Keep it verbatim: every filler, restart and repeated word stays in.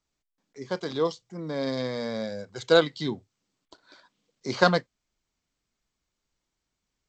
είχα τελειώσει την ε, Δευτέρα Λυκείου. Είχαμε